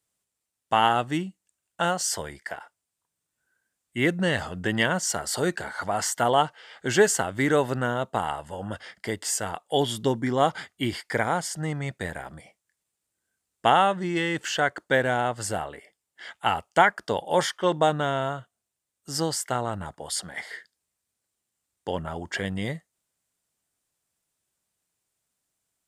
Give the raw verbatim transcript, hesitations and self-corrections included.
Pávy a sojka. Jedného dňa sa sojka chvastala, že sa vyrovná pávom, keď sa ozdobila ich krásnymi perami. Pávy jej však perá vzali a takto ošklbaná zostala na posmech. Ponaučenie?